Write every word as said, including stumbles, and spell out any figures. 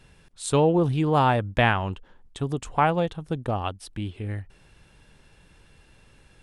So will he lie bound till the twilight of the gods be here.